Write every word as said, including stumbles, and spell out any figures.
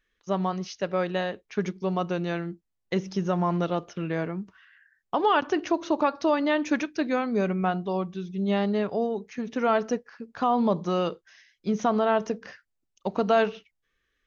zaman işte böyle çocukluğuma dönüyorum. Eski zamanları hatırlıyorum. Ama artık çok sokakta oynayan çocuk da görmüyorum ben doğru düzgün. Yani o kültür artık kalmadı. İnsanlar artık o kadar